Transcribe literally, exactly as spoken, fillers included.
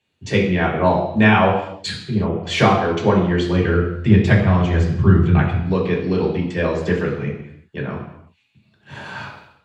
take me out at all. Now, you know, shocker, twenty years later, the technology has improved and I can look at little details differently, you know.